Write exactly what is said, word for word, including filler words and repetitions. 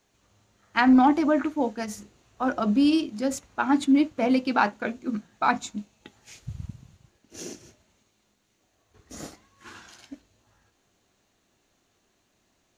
I am not able to focus. और अभी just पाँच मिनट पहले की बात करती हूँ, पाँच मिनट।